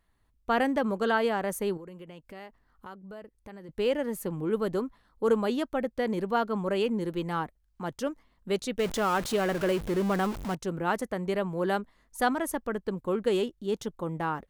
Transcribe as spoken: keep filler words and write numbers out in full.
பரந்த முகலாய அரசை ஒருங்கிணைக்க, அக்பர் தனது பேரரசு முழுவதும் ஒரு மையப்படுத்த நிர்வாக முறையை நிறுவினார் மற்றும் வெற்றி பெற்ற ஆட்சியாளர்களை திருமணம் மற்றும் இராஜதந்திரம் மூலம் சமரசப்படுத்தும் கொள்கையை ஏற்றுக்கொண்டார்.